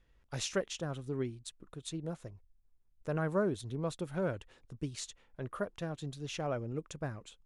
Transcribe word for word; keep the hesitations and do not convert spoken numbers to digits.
I stretched out of the reeds, but could see nothing. Then I rose, and he must have heard the beast, and crept out into the shallow and looked about.